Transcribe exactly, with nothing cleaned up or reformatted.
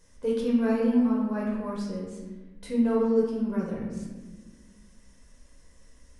They came riding on white horses, two noble-looking brothers.